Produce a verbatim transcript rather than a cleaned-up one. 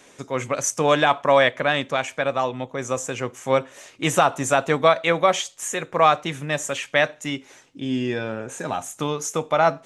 com os braços, estou a olhar para o ecrã e estou à espera de alguma coisa, ou seja o que for. Exato, exato. Eu, go- eu gosto de ser proativo nesse aspecto e, e, eh, sei lá, se estou se estou parado.